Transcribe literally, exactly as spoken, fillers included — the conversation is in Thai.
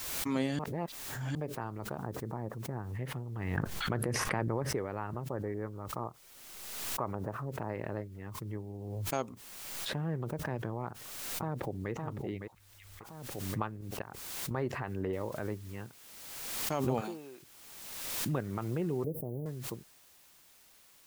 ทำไมอะตอนแรกไปตามแล้วก็อธิบายทุกอย่างให้ฟังใหม่อ่ะมันจะกลายเป็นว่าเสียเวลามากกว่าเดิมแล้วก็กว่ามันจะเข้าใจอะไรอย่างเงี้ยคุณยูครับใช่มันก็กลายเป็นว่าถ้าผมไม่ทำเองถ้าผมมันจะไม่ทันแล้วอะไรอย่างเงี้ยครับผมเหมือนมันไม่รู้ด้วยซ้ำมัน